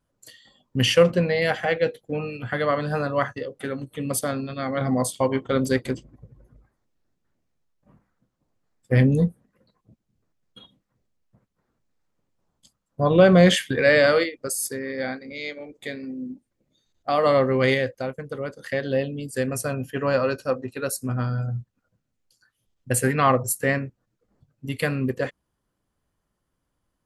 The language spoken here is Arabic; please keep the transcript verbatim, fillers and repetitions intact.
مش شرط ان هي حاجه تكون حاجه بعملها انا لوحدي او كده، ممكن مثلا ان انا اعملها مع اصحابي وكلام زي كده. فاهمني؟ والله ماليش في القرايه قوي، بس يعني ايه، ممكن اقرا روايات. عارف انت روايات الخيال العلمي؟ زي مثلا في روايه قريتها قبل كده اسمها بساتين عربستان. دي كان بتحكي